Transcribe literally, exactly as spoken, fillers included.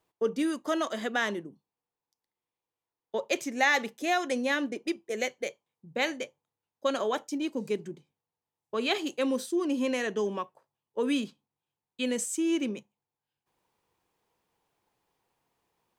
o diwi kono o heɓani ɗum. O eti laaɓi kewɗe nyamde ɓiɓɓe leɗɗe belɗe kono o wattini ko geddude. O yahi emo suuni hinere dow makko. O wi ina siirimi.